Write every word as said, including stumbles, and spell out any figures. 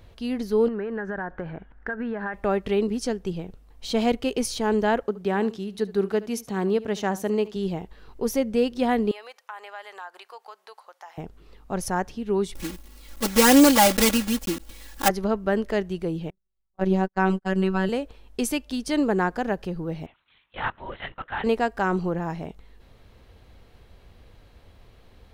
Kid zone में नजर आते हैं। कभी यहाँ टॉय ट्रेन भी चलती है। शहर के इस शानदार उद्यान की जो दुर्गति स्थानीय प्रशासन ने की है, उसे देख यहाँ नियमित आने वाले नागरिकों को दुख होता है और साथ ही रोज भी। उद्यान में लाइब्रेरी भी थी, आज वह बंद कर दी गई है और यहाँ काम करने वाले इसे किचन बनाकर रखे हुए हैं। यहाँ भोजन पकाने का काम हो रहा है।